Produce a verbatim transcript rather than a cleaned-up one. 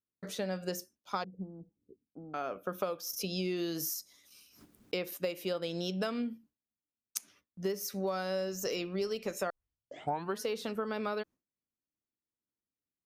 description of this podcast uh, for folks to use if they feel they need them. This was a really cathartic conversation for my mother.